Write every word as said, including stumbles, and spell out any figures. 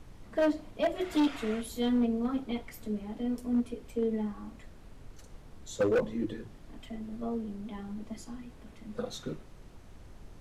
Because every teacher is standing right next to me. I don't want it too loud. So what do you do? I turn the volume down with the side button. That's good.